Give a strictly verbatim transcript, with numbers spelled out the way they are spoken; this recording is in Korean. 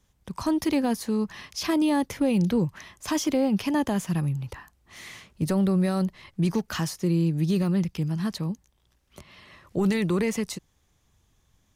또 컨트리 가수 샤니아 트웨인도 사실은 캐나다 사람입니다. 이 정도면 미국 가수들이 위기감을 느낄만 하죠. 오늘 노래새 주...